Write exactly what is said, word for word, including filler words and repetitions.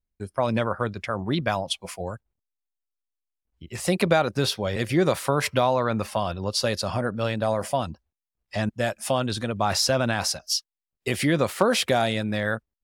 who've probably never heard the term rebalance before. Think about it this way. If you're the first dollar in the fund, let's say it's a one hundred million dollars fund, and that fund is going to buy seven assets. If you're the first guy in there,